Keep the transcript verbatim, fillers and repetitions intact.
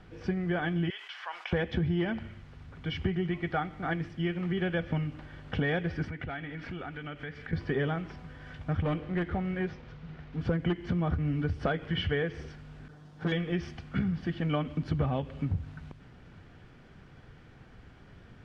Singen wir ein Lied From Clare to Here. Das spiegelt die Gedanken eines Iren wider, der von Clare, das ist eine kleine Insel an der Nordwestküste Irlands, nach London gekommen ist, um sein Glück zu machen. Das zeigt, wie schwer es für ihn ist, sich in London zu behaupten.